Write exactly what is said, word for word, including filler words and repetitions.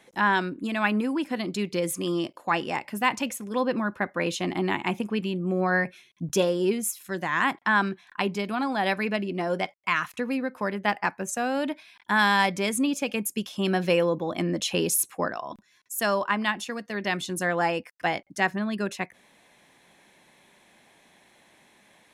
Um, you know, I knew we couldn't do Disney quite yet because that takes a little bit more preparation. And I, I think we need more days for that. Um, I did want to let everybody know that after we recorded that episode, uh, Disney tickets became available in the Chase portal. So I'm not sure what the redemptions are like, but definitely go check